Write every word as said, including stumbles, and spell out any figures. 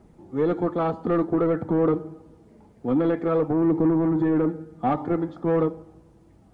వేల కోట్ల ఆస్తులను కూడబెట్టుకోవడం, వందల ఎకరాల భూములు కొనుగోలు చేయడం, ఆక్రమించుకోవడం,